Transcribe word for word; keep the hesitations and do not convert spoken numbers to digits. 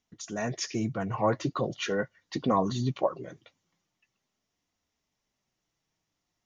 its Landscape and Horticulture Technology department.